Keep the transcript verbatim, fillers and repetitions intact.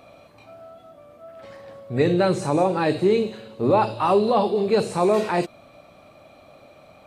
Mendan salom ayting va Alloh unga salom ayt